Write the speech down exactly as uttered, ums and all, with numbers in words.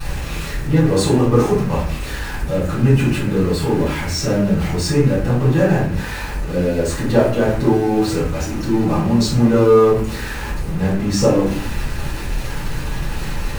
Ya, Rasulullah berkhutbah. Kemudian cucu Rasulullah Hasan dan Husain datang berjalan. Uh, sekejap jatuh, selepas itu bangun semula. Nabi sallallahu